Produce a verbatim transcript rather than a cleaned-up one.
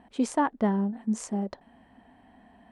She sat down and said,